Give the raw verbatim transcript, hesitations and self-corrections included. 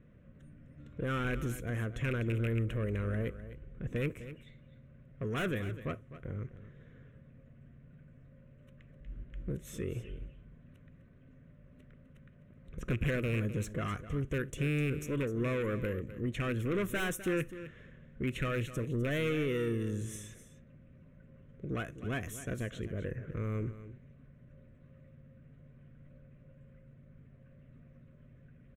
Now I just I have ten items in my inventory now, right? I think. Eleven. What? Um, let's see. Let's compare the one I just got. three thirteen. It's a little lower, but recharge is a little faster. Recharge delay is le less. That's actually better. Um.